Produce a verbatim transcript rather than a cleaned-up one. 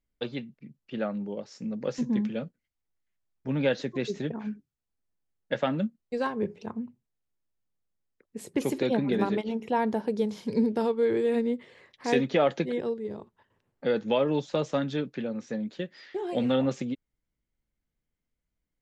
basit bir plan bu aslında. Hı Basit bir hı. plan. Bunu Bir gerçekleştirip plan. efendim Güzel bir plan. çok da Spesifik en yakın azından. gelecek. Benimkiler daha geniş, daha böyle hani her Seninki artık şeyi alıyor. evet varoluşsal sancı planı seninki. Ya hayır. Onlara nasıl gi-